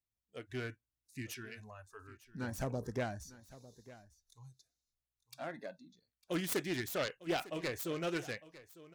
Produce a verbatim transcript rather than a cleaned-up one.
a good future in line for her. Nice. How about the guys? Nice. How about the guys? Go ahead. I already got D J. Oh, you said D J. Sorry. Oh, yeah. Okay. So another thing. Okay. So